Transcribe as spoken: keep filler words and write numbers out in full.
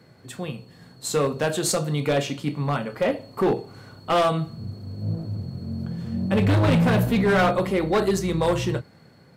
between. So that's just something you guys should keep in mind, okay? Cool. Um, and a good way to kind of figure out, okay, what is the emotion